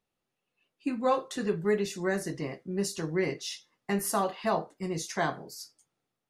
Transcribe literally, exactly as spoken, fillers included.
He wrote to the British resident, Mister Rich, and sought help in his travels.